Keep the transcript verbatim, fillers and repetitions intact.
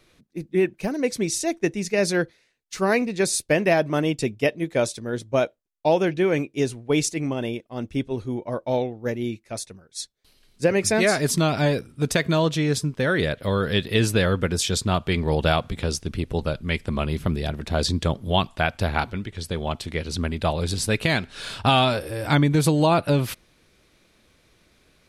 it, it kind of makes me sick that these guys are trying to just spend ad money to get new customers, but all they're doing is wasting money on people who are already customers. Does that make sense? Yeah, it's not. I, the technology isn't there yet, or it is there, but it's just not being rolled out because the people that make the money from the advertising don't want that to happen because they want to get as many dollars as they can. Uh, I mean, there's a lot of